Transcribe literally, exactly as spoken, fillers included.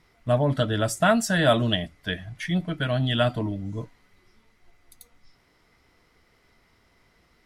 La volta della stanza è a lunette, cinque per ogni lato lungo.